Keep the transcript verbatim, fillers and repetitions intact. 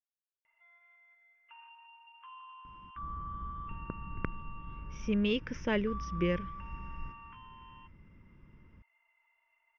семейка салют сбер